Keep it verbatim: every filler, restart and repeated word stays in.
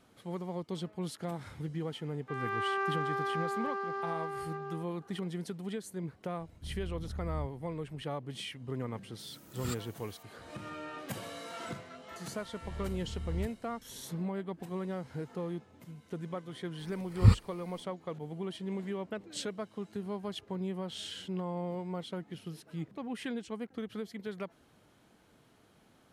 spowodowało to, że Polska wybiła się na niepodległość w tysiąc dziewięćset osiemnastym roku, a w tysiąc dziewięćset dwudziestym ta świeżo odzyskana wolność musiała być broniona przez żołnierzy polskich. Starsze pokolenie jeszcze pamięta. Z mojego pokolenia to wtedy bardzo się źle mówiło w szkole o marszałku, albo w ogóle się nie mówiło. Trzeba kultywować, ponieważ no, marszałek Piłsudski to był silny człowiek, który przede wszystkim też dla